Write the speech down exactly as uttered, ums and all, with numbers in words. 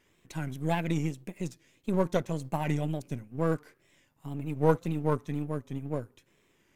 times gravity. His, his, he worked out till his body almost didn't work. Um, and he worked and he worked and he worked and he worked.